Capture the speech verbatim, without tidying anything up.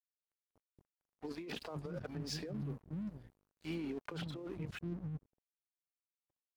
O dia estava amanhecendo e o pastor investiu